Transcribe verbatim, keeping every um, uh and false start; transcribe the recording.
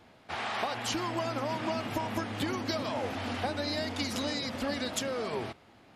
A two-run home run for Verdugo, and the Yankees lead three to two.